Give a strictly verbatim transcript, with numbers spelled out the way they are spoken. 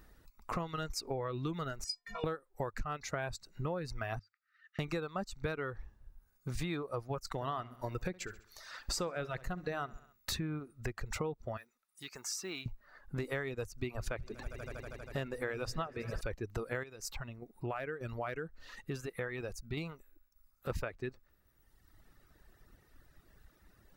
chrominance or luminance color or contrast noise mask and get a much better view of what's going on on the picture. So as I come down to the control point, you can see the area that's being affected and the area that's not being affected. The area that's turning lighter and whiter is the area that's being affected,